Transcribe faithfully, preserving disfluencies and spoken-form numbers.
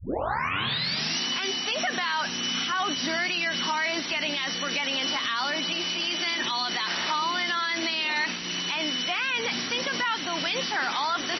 And think about how dirty your car is getting as we're getting into allergy season, all of that pollen on there. And then think about the winter, all of the